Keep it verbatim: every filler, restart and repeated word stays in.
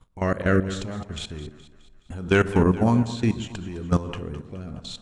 Our aristocracy had therefore long ceased to be a military class.